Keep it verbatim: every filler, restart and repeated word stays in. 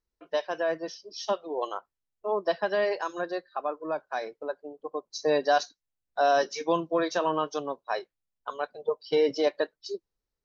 দেখা যায় যে সুস্বাদুও না। তো দেখা যায় আমরা যে খাবারগুলা খাই এগুলা কিন্তু হচ্ছে জাস্ট জীবন পরিচালনার জন্য খাই। আমরা কিন্তু খেয়ে যে একটা তৃপ্তি